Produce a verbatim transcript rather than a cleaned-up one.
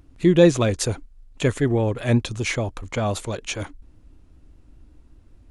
A few days later, Geoffrey Ward entered the shop of Giles Fletcher.